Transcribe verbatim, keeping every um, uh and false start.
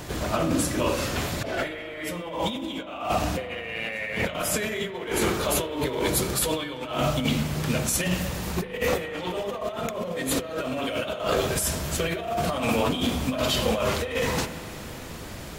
あるんですけど、えー、その意味が、えー、学生行列、仮装行列、そのような意味なんですね。で、もともとは単語で作られたものではなかったようです。それが単語に巻き込まれて